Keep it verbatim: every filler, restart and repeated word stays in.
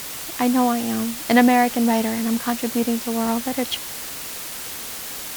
I know I am an American writer, and I'm contributing to world literature.